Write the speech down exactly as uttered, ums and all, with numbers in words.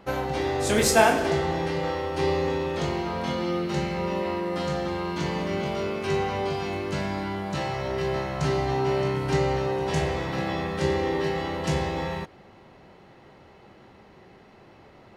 Shall we stand?